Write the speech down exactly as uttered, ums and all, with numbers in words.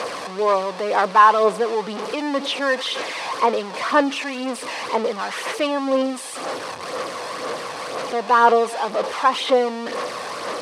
world. They are battles that will be in the church and in countries and in our families. They're battles of oppression